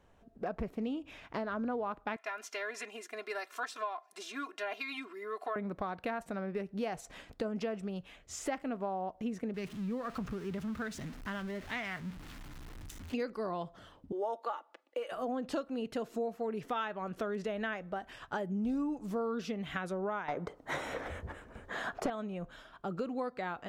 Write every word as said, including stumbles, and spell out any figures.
epiphany, and I'm gonna walk back downstairs and he's gonna be like, first of all, did you did I hear you re-recording the podcast? And I'm gonna be like, yes, don't judge me. Second of all, he's gonna be like, you're a completely different person. And I'm gonna be like, I am. Your girl woke up. It only took me till four forty-five on Thursday night, but a new version has arrived. I'm telling you, a good workout and